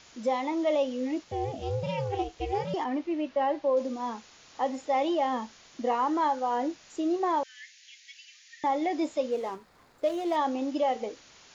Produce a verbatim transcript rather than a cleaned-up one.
ஜனங்களை இழுத்து எந்திரங்களை கிளறி அனுப்பிவிட்டால் போதுமா? அது சரியா? டிராமாவால் சினிமாவால் நல்லது செய்யலாம் செய்யலாம் என்கிறார்கள்.